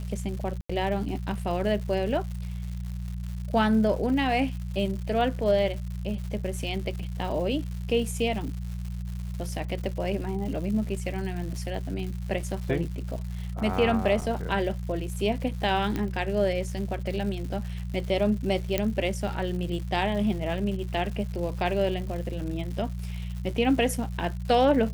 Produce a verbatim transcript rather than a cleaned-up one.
que se encuartelaron a favor del pueblo, cuando una vez entró al poder este presidente que está hoy, ¿qué hicieron? O sea, ¿qué te puedes imaginar? Lo mismo que hicieron en Venezuela también, presos ¿Sí? políticos. Metieron ah, presos okay. a los policías que estaban a cargo de ese encuartelamiento, metieron, metieron presos al militar, al general militar que estuvo a cargo del encuartelamiento, metieron presos a todos los